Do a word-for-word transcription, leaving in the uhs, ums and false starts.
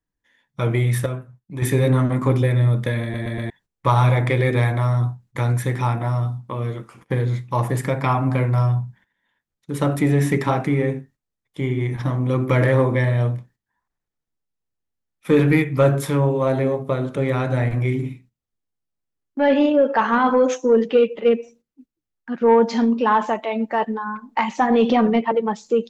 अभी सब डिसीजन हमें खुद लेने होते हैं। बाहर अकेले रहना, ढंग से खाना, और फिर ऑफिस का काम करना, तो सब चीज़ें सिखाती है कि हम लोग बड़े हो गए हैं अब। फिर भी बच्चों वाले वो पल तो याद आएंगे ही। वही कहाँ वो स्कूल के ट्रिप, रोज हम क्लास अटेंड करना। ऐसा नहीं कि हमने खाली मस्ती